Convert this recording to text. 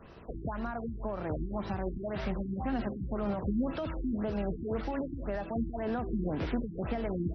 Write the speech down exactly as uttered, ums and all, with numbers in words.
Camargo corre. Vamos a retirar esta información hace solo unos minutos de Ministerio Público que da cuenta de lo siguiente. Equipo especial de